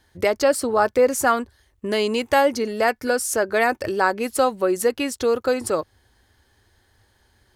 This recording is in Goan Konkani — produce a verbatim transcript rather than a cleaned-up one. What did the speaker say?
सद्याच्या सुवातेर सावन नैनीताल जिल्ल्यांतलो सगळ्यांत लागींचो वैजकी स्टोर खंयचो?